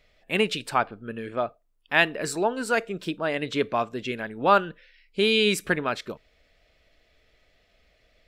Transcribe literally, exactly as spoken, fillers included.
energy type of maneuver. And as long as I can keep my energy above the G ninety-one, he's pretty much gone.